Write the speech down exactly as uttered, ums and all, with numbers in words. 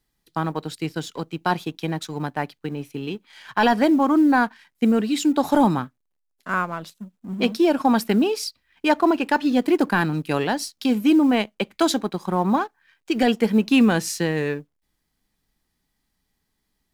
πάνω από το στήθος ότι υπάρχει και ένα εξωγωματάκι που είναι η θηλή, αλλά δεν μπορούν να δημιουργήσουν το χρώμα. Α, μάλιστα. Mm-hmm. Εκεί ερχόμαστε εμείς, ή ακόμα και κάποιοι γιατροί το κάνουν κιόλας, και δίνουμε εκτός από το χρώμα την καλλιτεχνική μας ε,